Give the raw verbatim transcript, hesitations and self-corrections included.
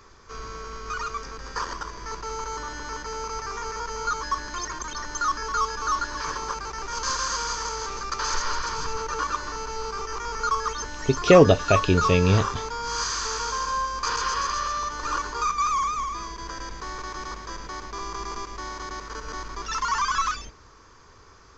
We killed the fucking thing yet.